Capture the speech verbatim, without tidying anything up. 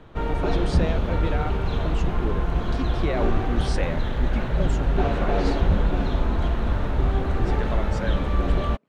Vou fazer o C E A para virar consultora. O que, que é o, o C E A? O que o consultor faz? Você quer falar do C E A?